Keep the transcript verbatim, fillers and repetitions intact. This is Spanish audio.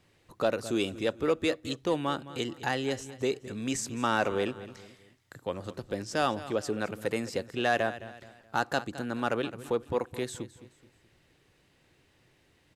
buscar su identidad propia y toma el alias de Miss Marvel, que cuando nosotros pensábamos que iba a ser una referencia clara a Capitana Marvel, fue porque su